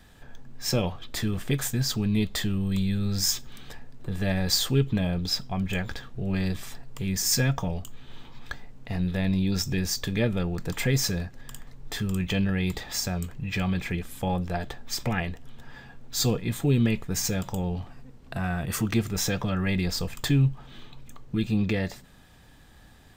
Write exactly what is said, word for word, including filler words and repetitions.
So to fix this, we need to use the sweepnobs object with a circle, and then use this together with the tracer to generate some geometry for that spline. So if we make the circle, uh, if we give the circle a radius of two, we can get